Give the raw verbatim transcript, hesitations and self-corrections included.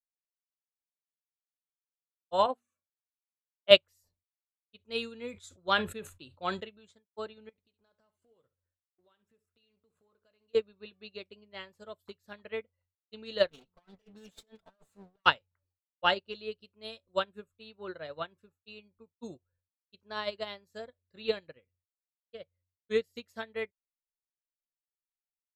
Of x कितने units one fifty, contribution per unit कितना था four, one fifty into four करेंगे we will be getting the answer of six hundred. Similarly contribution of Y, Y के लिए कितने one fifty बोल रहा है, वन फिफ्टी इंटू टू कितना आएगा आंसर थ्री हंड्रेड। ठीक है, फिर सिक्स हंड्रेड